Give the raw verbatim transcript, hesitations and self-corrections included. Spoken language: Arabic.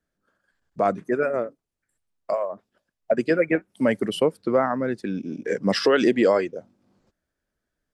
بعد كده اه بعد كده جبت مايكروسوفت بقى، عملت ال- مشروع الاي بي اي ده.